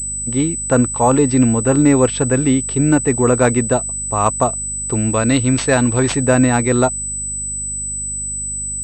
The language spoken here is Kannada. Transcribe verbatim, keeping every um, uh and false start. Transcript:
ಗಿ ತನ್ ಕಾಲೇಜಿನ್ ಮೊದಲ್ನೇ ವರ್ಷದಲ್ಲಿ ಖಿನ್ನತೆಗೊಳಗಾಗಿದ್ದ. ಪಾಪ ತುಂಬಾನೇ ಹಿಂಸೆ ಅನ್ಭವಿಸಿದ್ದಾನೆ ಆಗೆಲ್ಲ.